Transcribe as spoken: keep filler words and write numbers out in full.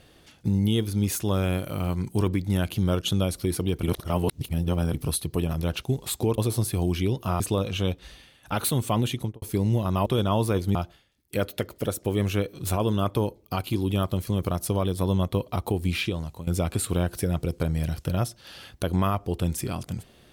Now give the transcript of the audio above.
Nie v zmysle um, urobiť nejaký merchandise, ktorý sa bude príliš kráľový, proste pôjde na dračku. Skôr to som si ho užil a myslím, že ak som fanúšikom toho filmu a na to je naozaj v zmysle, ja to tak teraz poviem, že vzhľadom na to, akí ľudia na tom filme pracovali, vzhľadom na to, ako vyšiel nakoniec, aké sú reakcie na predpremiérach teraz, tak má potenciál ten film.